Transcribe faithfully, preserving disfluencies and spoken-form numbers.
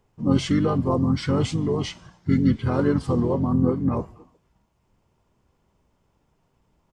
Neuseeland war man chancenlos, gegen Italien verlor man nur knapp.